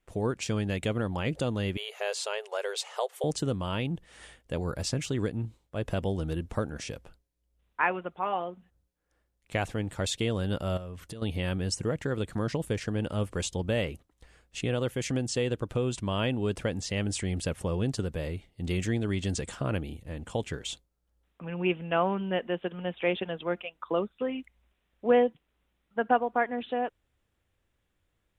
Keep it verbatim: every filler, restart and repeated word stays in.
report showing that Governor Mike Dunleavy has signed letters helpful to the mine that were essentially written by Pebble Limited Partnership. I was appalled. Catherine Carscalin of Dillingham is the director of the Commercial Fishermen of Bristol Bay. She and other fishermen say the proposed mine would threaten salmon streams that flow into the bay, endangering the region's economy and cultures. I mean, we've known that this administration is working closely with the Pebble Partnership,